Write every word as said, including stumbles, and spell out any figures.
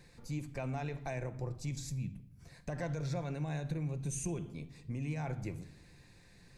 каналів аеропортів світу. Така держава не має отримувати сотні мільярдів